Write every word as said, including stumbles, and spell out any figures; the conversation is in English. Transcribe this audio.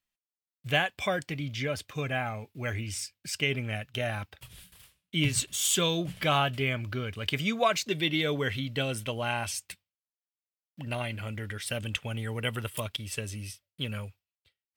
that part that he just put out where he's skating that gap is so goddamn good. Like, if you watch the video where he does the last nine hundred or seven twenty or whatever the fuck he says he's, you know,